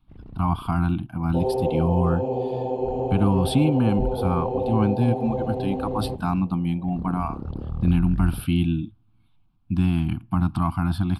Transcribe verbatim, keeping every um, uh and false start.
trabajar al, al exterior. Pero sí, me, o sea, últimamente como que me estoy capacitando también como para tener un perfil de, para trabajar hacia el